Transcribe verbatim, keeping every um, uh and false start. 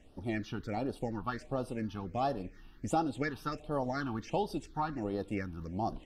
New Hampshire tonight is former Vice President Joe Biden. He's on his way to South Carolina, which holds its primary at the end of the month.